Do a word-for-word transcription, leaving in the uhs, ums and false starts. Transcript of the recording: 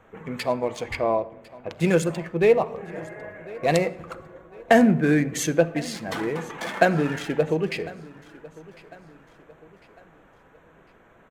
imkan var, zəka. Din özdə tək bu deyil axı. Yəni, ən böyük müsibət biz nədir? Ən böyük müsibət odur ki,